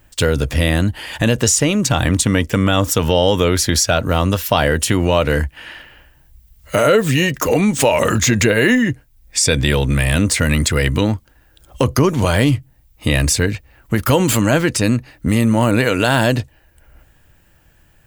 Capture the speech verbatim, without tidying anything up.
Stir the pan, and at the same time to make the mouths of all those who sat round the fire to water. "Have ye come far today?" said the old man, turning to Abel. "A good way," he answered. "We've come from Everton, me and my little lad."